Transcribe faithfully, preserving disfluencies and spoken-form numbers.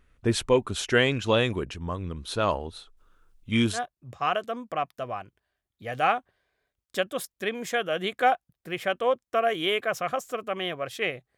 They spoke a strange language among themselves, used भारतं प्राप्तवान् यदा चतुस्त्रिंशदधिकत्रिशतोत्तरएकसहस्रतमे वर्षे